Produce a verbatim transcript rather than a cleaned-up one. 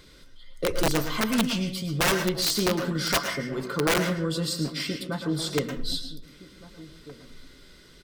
It is of heavy-duty welded steel construction with corrosion-resistant sheet metal skins.